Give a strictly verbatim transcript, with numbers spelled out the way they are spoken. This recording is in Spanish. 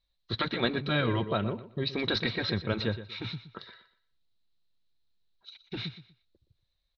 Pues prácticamente toda Europa, ¿no? He visto muchas quejas en Francia.